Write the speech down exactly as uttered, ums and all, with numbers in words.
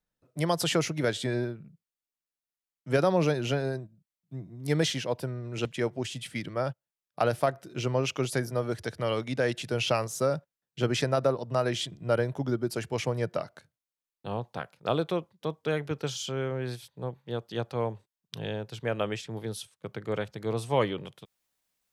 nie ma co się oszukiwać. Wiadomo, że, że nie myślisz o tym, żeby ci opuścić firmę, ale fakt, że możesz korzystać z nowych technologii, daje ci tę szansę, żeby się nadal odnaleźć na rynku, gdyby coś poszło nie tak. No tak, ale to, to, to jakby też, no ja, ja to też miałem na myśli, mówiąc w kategoriach tego rozwoju, no to